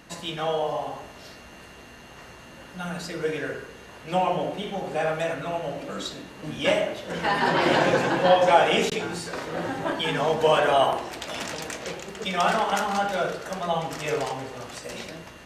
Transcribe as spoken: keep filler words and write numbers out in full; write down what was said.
You know, uh, not gonna say regular, normal people, because I haven't met a normal person yet. We've all got issues, you know. But uh, you know, I don't, I don't have to come along and get along with what I'm saying.